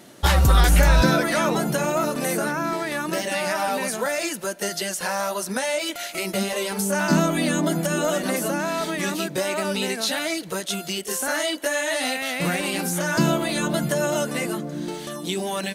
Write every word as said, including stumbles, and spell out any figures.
But that's just how I was made. And daddy, I'm sorry, I'm a thug nigga. You keep begging me to change, but you did the same thing. Granny, I'm sorry, I'm a thug nigga. You wanna